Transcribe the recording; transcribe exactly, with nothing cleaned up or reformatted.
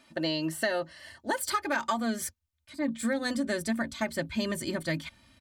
happening. So let's talk about all those, kind of drill into those different types of payments that you have to